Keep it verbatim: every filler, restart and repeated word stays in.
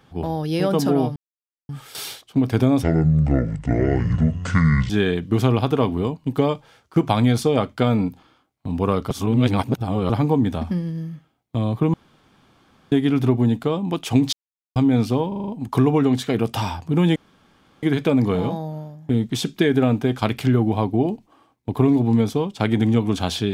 어, 예언처럼. 그러니까 뭐 정말 대단한 사람인가 보다 이렇게 이제 묘사를 하더라고요. 그러니까 그 방에서 약간 뭐랄까 한 겁니다. 음. 어, 그러면 얘기를 들어보니까 뭐 정치하면서 글로벌 정치가 이렇다 뭐 이런 얘기도 했다는 거예요. 어. 십 대 애들한테 가르치려고 하고 뭐 그런 거 보면서 자기 능력으로 자신